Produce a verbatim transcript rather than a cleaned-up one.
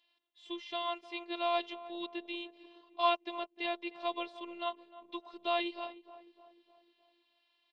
सुशांत सिंह राजपूत दी आत्महत्या दी खबर सुनना दुखदाई है।